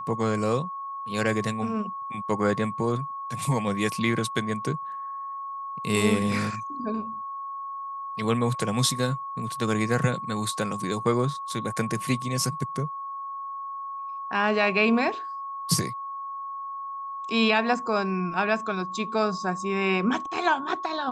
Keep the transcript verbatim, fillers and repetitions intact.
un poco de lado. Y ahora que tengo un, Mm, un poco de tiempo, tengo como diez libros pendientes. uy. Eh, Igual me gusta la música, me gusta tocar guitarra, me gustan los videojuegos. Soy bastante friki en ese aspecto. Ah, ya, gamer. Sí. Y hablas con, hablas con los chicos así de, mátalo, mátalo.